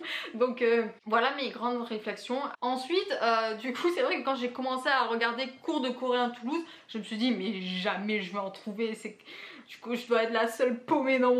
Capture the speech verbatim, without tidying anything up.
Donc euh, voilà mes grandes réflexions. Ensuite euh, du coup c'est vrai que quand j'ai commencé à regarder cours de coréen à Toulouse, je me suis dit mais jamais je vais en trouver, c'est du coup je dois être la seule paumée dans mon